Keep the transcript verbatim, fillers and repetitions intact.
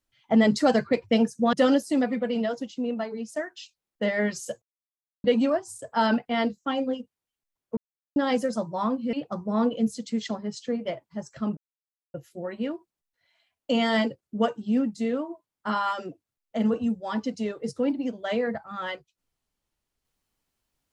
And then two other quick things. One, don't assume everybody knows what you mean by research. There's ambiguous. Um, and finally, recognize there's a long history, a long institutional history that has come before you. And what you do um, and what you want to do is going to be layered on